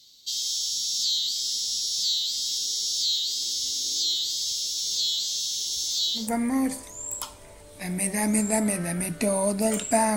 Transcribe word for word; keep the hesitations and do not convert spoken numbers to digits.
Vamos, dame, dame, dame, dame todo el pan.